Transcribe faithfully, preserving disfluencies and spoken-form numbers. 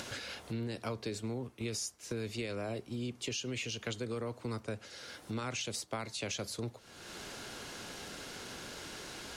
autyzmu jest wiele i cieszymy się, że każdego roku na te marsze wsparcia, szacunku